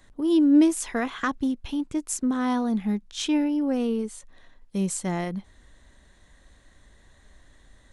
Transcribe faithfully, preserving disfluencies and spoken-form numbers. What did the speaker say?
"We miss her happy painted smile and her cheery ways," they said.